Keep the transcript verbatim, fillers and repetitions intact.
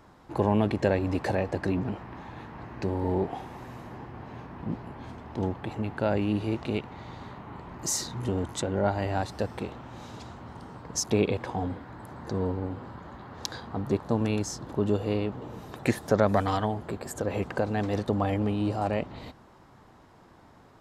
Corona की तरह ही दिख रहा है तकरीबन। तो तो कहने का ये है कि जो चल रहा है आज तक के स्टे एट होम, तो अब देखता हूँ मैं इसको जो है किस तरह बना रहा हूँ कि किस तरह हिट करना है। मेरे तो माइंड में यही आ रहा है